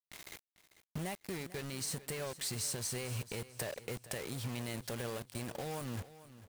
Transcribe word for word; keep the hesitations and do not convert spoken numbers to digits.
näkyykö niissä teoksissa se, että, että ihminen todellakin on